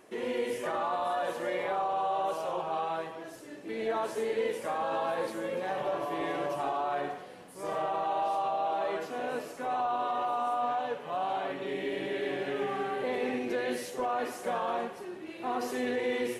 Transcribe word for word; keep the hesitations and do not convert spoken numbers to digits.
City skies we are so high, we are city skies we never feel tired. Brightest sky pioneer in this bright sky, our city